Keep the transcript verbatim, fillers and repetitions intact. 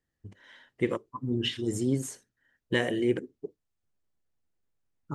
بيبقى طعمه مش لذيذ. لا اللي يبقى